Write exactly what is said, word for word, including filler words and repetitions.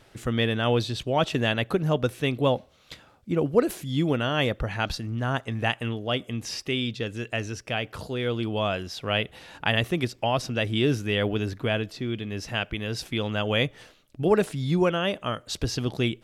for a minute, and I was just watching that, and I couldn't help but think, well, you know, what if you and I are perhaps not in that enlightened stage as as this guy clearly was, right? And I think it's awesome that he is there with his gratitude and his happiness, feeling that way. But what if you and I aren't specifically